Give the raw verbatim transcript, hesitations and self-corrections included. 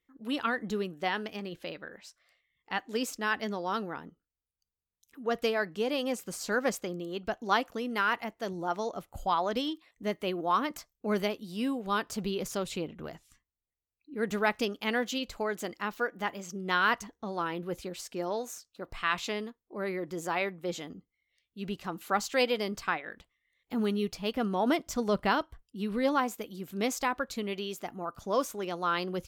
we aren't doing them any favors, at least not in the long run. What they are getting is the service they need, but likely not at the level of quality that they want or that you want to be associated with. You're directing energy towards an effort that is not aligned with your skills, your passion, or your desired vision. You become frustrated and tired. And when you take a moment to look up, you realize that you've missed opportunities that more closely align with